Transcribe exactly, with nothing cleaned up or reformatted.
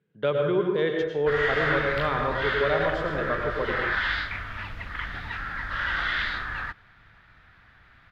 W H O ଠାରୁ ମଧ୍ୟ ଆମକୁ ପରାମର୍ଶ ନେବାକୁ ପଡ଼ିବ।